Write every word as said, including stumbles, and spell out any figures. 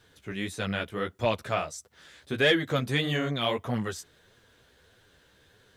Producer Network podcast. Today we're continuing our conversation.